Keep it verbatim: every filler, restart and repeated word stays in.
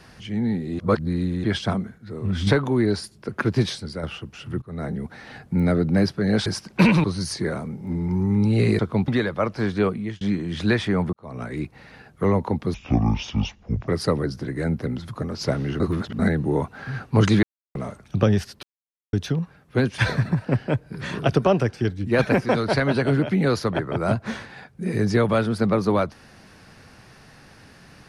I bardziej pieszczamy. To mhm. Szczegół jest krytyczny zawsze przy wykonaniu. Nawet najwspanialsza jest pozycja. Nie jest taką wiele warte, jeśli źle się ją wykona. I rolą kompozytora jest współpracować z dyrygentem, z wykonawcami, żeby wykonanie było możliwie doskonałe. Pan jest w byciu? A to pan tak twierdzi. Ja tak no, chciałem mieć jakąś opinię o sobie, prawda? Więc ja uważam, że jestem bardzo łatwy.